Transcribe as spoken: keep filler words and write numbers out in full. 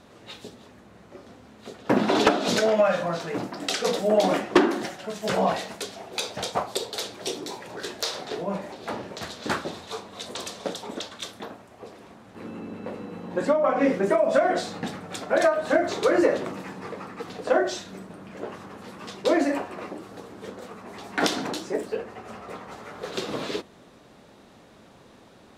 Good boy, Hartley. Good boy. Good boy. Good boy. Let's go, Bucky. Let's go. Search. Hurry up. Search. Where is it? Search. Where is it? Sit.